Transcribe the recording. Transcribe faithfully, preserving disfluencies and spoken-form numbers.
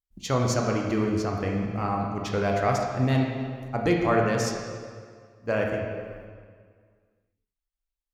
showing somebody doing something um, would show that trust. And then a big part of this that I think